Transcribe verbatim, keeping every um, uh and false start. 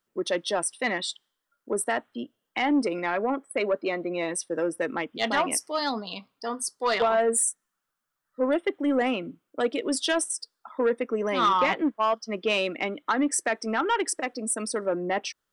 which I just finished, was that the ending, now I won't say what the ending is for those that might be yeah, playing it. Yeah, don't spoil me. Don't spoil. Was horrifically lame. Like, it was just horrifically lame. Aww. You get involved in a game, and I'm expecting, now I'm not expecting some sort of a Metroid